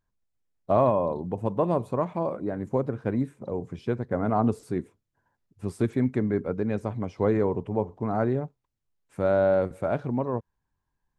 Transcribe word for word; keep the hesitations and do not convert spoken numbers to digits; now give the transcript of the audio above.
اه بفضلها بصراحة، يعني في وقت الخريف او في الشتاء كمان عن الصيف. في الصيف يمكن بيبقى الدنيا زحمة شوية والرطوبة بتكون عالية. ف... فآخر مرة